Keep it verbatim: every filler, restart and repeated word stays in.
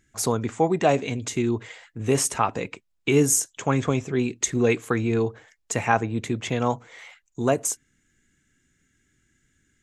So, and before we dive into this topic, is twenty twenty-three too late for you to have a YouTube channel? Let's